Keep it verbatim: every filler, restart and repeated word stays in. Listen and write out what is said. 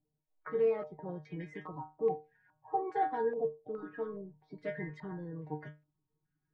그래야지 더 재밌을 것 같고 혼자 가는 것도 전 진짜 괜찮은 것 같아요.